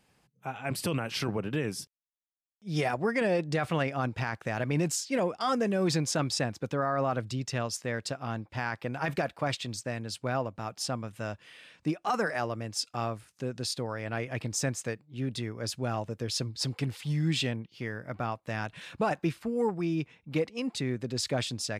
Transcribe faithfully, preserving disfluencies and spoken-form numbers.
I'm still not sure what it is. Yeah, we're going to definitely unpack that. I mean, it's, you know, on the nose in some sense, but there are a lot of details there to unpack. And I've got questions then as well about some of the the other elements of the, the story. And I, I can sense that you do as well, that there's some some confusion here about that. But before we get into the discussion segment,